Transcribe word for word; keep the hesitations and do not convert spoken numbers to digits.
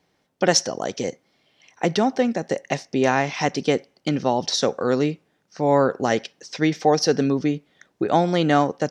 but I still like it. I don't think that the F B I had to get involved so early. For like three-fourths of the movie, we only know that